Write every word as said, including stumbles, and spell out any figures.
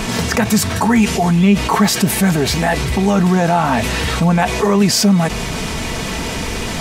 It's got this great ornate crest of feathers and that blood red eye. And when that early sunlight